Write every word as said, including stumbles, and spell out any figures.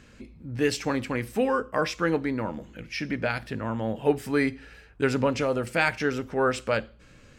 This twenty twenty-four, our spring will be normal. It should be back to normal. Hopefully, there's a bunch of other factors, of course, but